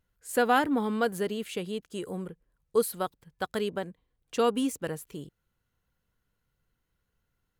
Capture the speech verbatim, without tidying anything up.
سوار محمد ظریف شہید کی عمر اس وقت تقریباً چوبیس برس تھی ۔